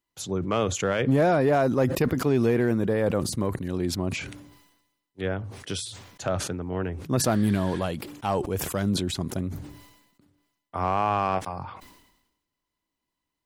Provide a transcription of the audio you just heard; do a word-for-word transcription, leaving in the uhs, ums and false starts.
absolute most, right? Yeah, yeah. Like typically later in the day, I don't smoke nearly as much. Yeah, just tough in the morning. Unless I'm, you know, like out with friends or something. Ah.